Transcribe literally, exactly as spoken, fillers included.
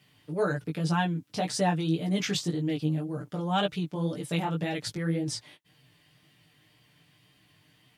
work because I'm tech savvy and interested in making it work. But a lot of people, if they have a bad experience,